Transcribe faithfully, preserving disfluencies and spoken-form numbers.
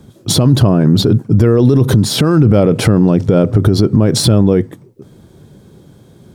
sometimes it, they're a little concerned about a term like that because it might sound like